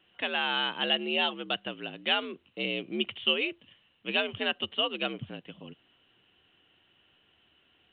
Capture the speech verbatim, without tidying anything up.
על, ה, על הנייר ובטבלה, גם אה, מקצועית וגם מבחינת תוצאות וגם מבחינת יכולת.